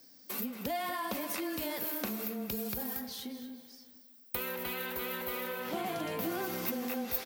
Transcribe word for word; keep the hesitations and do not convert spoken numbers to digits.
You better get together and go buy shoes. Hey, good girl.